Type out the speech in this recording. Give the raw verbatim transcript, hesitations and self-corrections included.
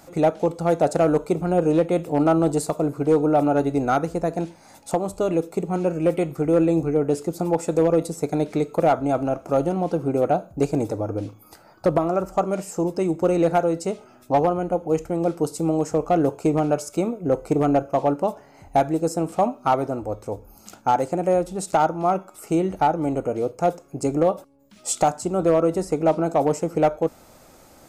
Fill up করতে হয়। তাছাড়াও লক্ষ্মীর ভাণ্ডার রিলেটেড অন্যান্য যে সকল ভিডিওগুলো আপনারা যদি না দেখে থাকেন, সমস্ত লক্ষ্মীর ভাণ্ডার রিলেটেড ভিডিওর লিঙ্ক ভিডিও ডেসক্রিপশন বক্সে দেওয়া রয়েছে, সেখানে ক্লিক করে আপনি আপনার প্রয়োজন মতো ভিডিওটা দেখে নিতে পারবেন। তো বাংলার ফর্মের শুরুতেই উপরেই লেখা রয়েছে government of West Bengal Paschimbanga সরকার লক্ষ্মীর ভাণ্ডার স্কিম, লক্ষ্মীর ভাণ্ডার প্রকল্প, অ্যাপ্লিকেশন ফর্ম, আবেদনপত্র। আর এখানে দেখা যাচ্ছে স্টার মার্ক ফিল্ড আর ম্যান্ডেটরি, অর্থাৎ যেগুলো স্টার চিহ্ন দেওয়া রয়েছে সেগুলো আপনাকে অবশ্যই ফিল আপ করতে